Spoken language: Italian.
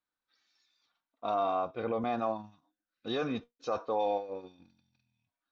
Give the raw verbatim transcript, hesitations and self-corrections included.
Ah, perlomeno io ho iniziato